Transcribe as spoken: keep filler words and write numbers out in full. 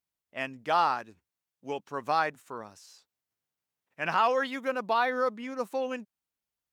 and God will provide for us. And how are you going to buy her a beautiful